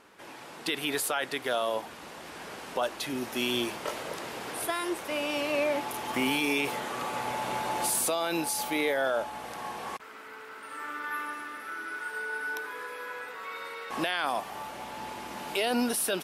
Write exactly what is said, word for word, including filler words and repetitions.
did he decide to go but to the Sun Sphere. The Sun Sphere. Now, in The Simpsons,